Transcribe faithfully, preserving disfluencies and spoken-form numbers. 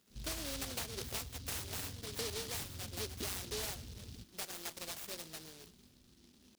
พรุ่งนี้ในวันหยุดราชการและไปดูหรือยังในหยุดยาวด้วยบรมราโปรดเกล้า